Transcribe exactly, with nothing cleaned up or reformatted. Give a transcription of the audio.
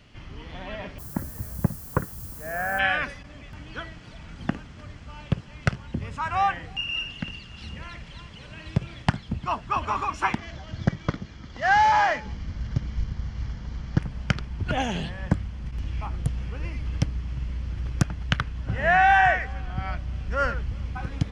Yes. Yep. Inside on. Go, go, go, go, straight. Yay! Yes. Ready? Yay! Good.